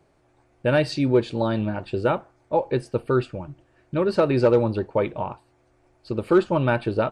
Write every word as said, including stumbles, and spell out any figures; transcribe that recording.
Then I see which line matches up. Oh, it's the first one. Notice how these other ones are quite off. So the first one matches up.